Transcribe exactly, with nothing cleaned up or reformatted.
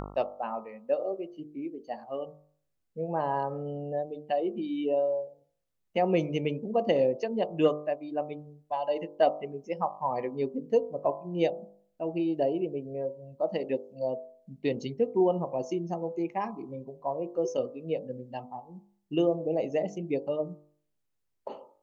tập vào để đỡ cái chi phí phải trả hơn. Nhưng mà mình thấy thì uh, theo mình thì mình cũng có thể chấp nhận được, tại vì là mình vào đấy thực tập thì mình sẽ học hỏi được nhiều kiến thức và có kinh nghiệm. Sau khi đấy thì mình uh, có thể được uh, tuyển chính thức luôn, hoặc là xin sang công ty khác thì mình cũng có cái cơ sở kinh nghiệm để mình đàm phán lương với lại dễ xin việc hơn.